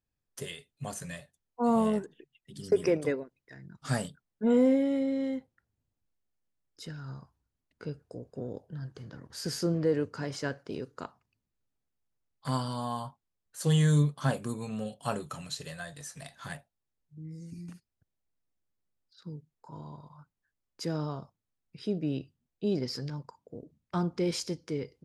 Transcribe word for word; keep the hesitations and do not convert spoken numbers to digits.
てますね。えああ、ー的に世見ると。間ではみたいな。はい。へえ。じゃあ、結構こう、なんて言うんだろう、進んでる会社っていうか。ああ、そういう、はい、部分もあるかもしれないですね。はい。うん、そうか。じゃあ、日々、いいです。なんかこう、安定してて、